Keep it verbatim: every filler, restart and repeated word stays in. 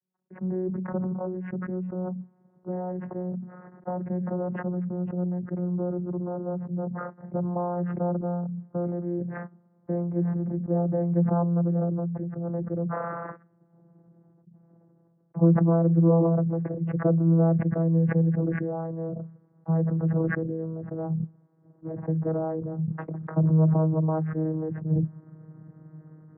Bir kadın çıkıyorsa veya işte erkekler çalışıyorsa örneklerin böyle durumlar aslında hem maaşlarda böyle bir dengesizlik veya denge sağlanabilir olması için örneklerin bu itibarcılığı olarak mesela iki kadın ve erkek aynı şeyde çalışıyor, aynı aydında çalışıyor diyelim mesela meslekleri aynı, kadına fazla maaş verilmesi